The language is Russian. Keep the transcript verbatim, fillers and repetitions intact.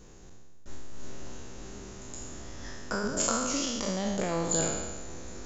как подключить интернет браузера